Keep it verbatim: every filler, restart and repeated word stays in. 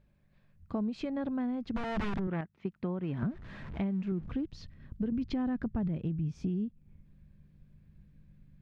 Komisioner Manajemen Darurat Victoria, Andrew Cripps, berbicara kepada A B C